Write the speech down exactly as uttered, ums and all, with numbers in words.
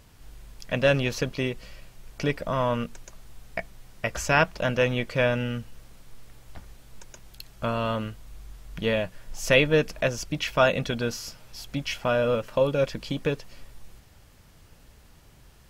and then you simply click on accept, and then you can um, yeah save it as a speech file into this speech file folder to keep it.